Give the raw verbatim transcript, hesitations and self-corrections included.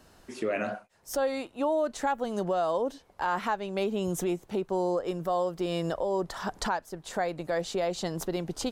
Thanks, Joanna. So you're travelling the world, uh, having meetings with people involved in all t- types of trade negotiations, but in particular